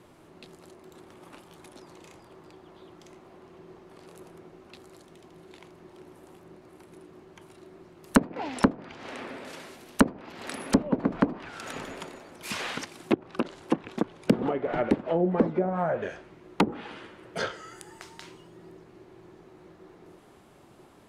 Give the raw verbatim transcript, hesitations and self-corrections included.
Oh my God. Oh my God.